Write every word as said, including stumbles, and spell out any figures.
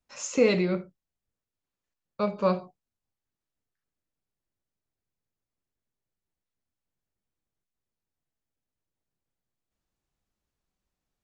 Sério? Opa.